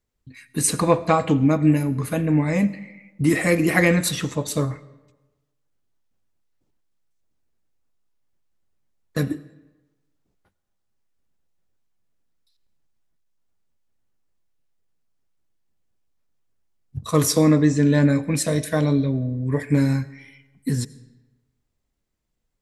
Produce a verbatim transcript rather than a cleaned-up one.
بالثقافه بتاعته بمبنى وبفن معين. دي حاجه دي حاجه نفسي اشوفها بصراحه. طب خلصانه باذن الله، انا اكون سعيد فعلا لو رحنا.